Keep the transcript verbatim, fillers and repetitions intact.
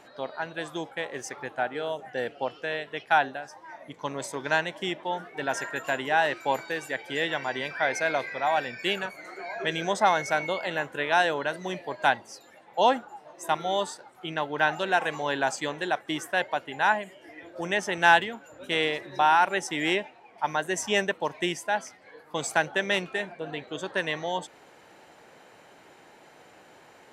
Doctor Andrés Duque, el secretario de Deporte de Caldas, y con nuestro gran equipo de la Secretaría de Deportes de aquí de Villa María en cabeza de la doctora Valentina, venimos avanzando en la entrega de obras muy importantes. Hoy estamos inaugurando la remodelación de la pista de patinaje, un escenario que va a recibir a más de cien deportistas constantemente, donde incluso tenemos